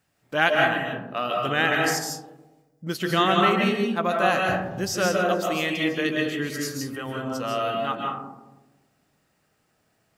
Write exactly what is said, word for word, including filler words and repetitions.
Batman, uh, The Mask, Mister Gone, maybe? How about that? This uh, ups the ante a bit, introduces some new villains, uh, not...